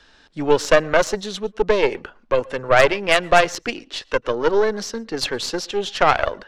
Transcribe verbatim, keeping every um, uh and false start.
You will send messages with the babe, both in writing and by speech, that the little innocent is her sister's child,